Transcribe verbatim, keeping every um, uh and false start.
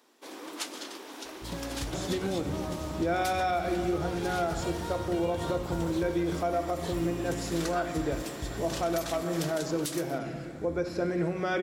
مسلمون يا أيها الناس اتقوا ربكم الذي خلقكم من نفس واحدة وخلق منها زوجها وبث منهما